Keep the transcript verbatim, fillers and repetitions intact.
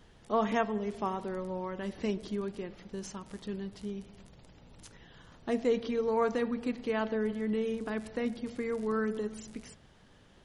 Oh, Heavenly Father, Lord, I thank you again for this opportunity. I thank you, Lord, that we could gather in your name. I thank you for your word that speaks